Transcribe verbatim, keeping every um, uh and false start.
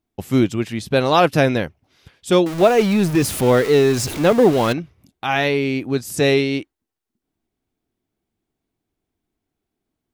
Foods, which we spent a lot of time there. So what I use this for is, number one, I would say